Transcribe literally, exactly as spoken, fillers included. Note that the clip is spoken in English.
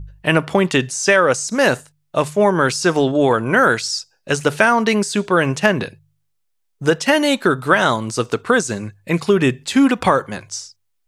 and appointed Sarah Smith, a former Civil War nurse, as the founding superintendent. The ten-acre grounds of the prison included two departments: